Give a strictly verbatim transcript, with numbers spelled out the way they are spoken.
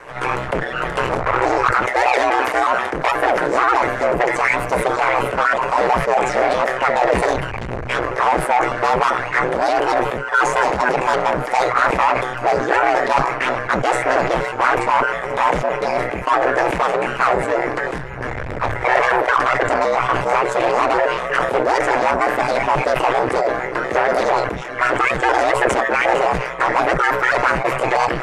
Contact the relationship manager of Evercore Five Office today